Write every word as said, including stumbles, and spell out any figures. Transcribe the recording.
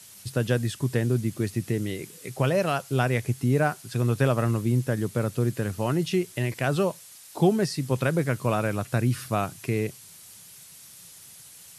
si sta già discutendo di questi temi. E qual era l'aria che tira? Secondo te l'avranno vinta gli operatori telefonici? E nel caso, come si potrebbe calcolare la tariffa che